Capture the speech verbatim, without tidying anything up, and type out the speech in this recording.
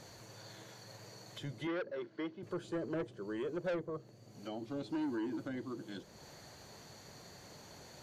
To get a fifty percent mixture, read it in the paper. Don't trust me, read it in the paper. It's